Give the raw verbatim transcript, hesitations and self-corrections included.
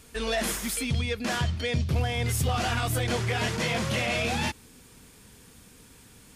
Unless you see we have not been playing the slaughterhouse, ain't no goddamn game.